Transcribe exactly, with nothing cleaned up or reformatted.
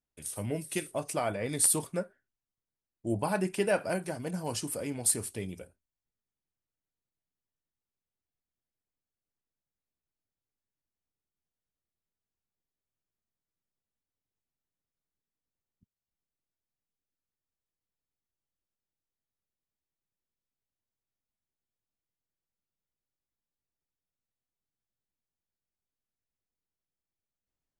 فممكن اطلع العين السخنة، وبعد كده ابقى ارجع منها واشوف اي مصيف تاني بقى.